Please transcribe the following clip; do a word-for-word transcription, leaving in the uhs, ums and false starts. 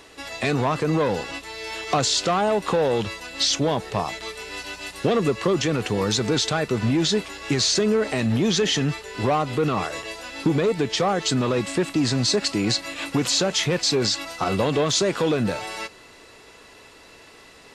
and rock and roll, a style called swamp pop. One of the progenitors of this type of music is singer and musician Rod Bernard, who made the charts in the late fifties and sixties with such hits as Allons danser Colinda,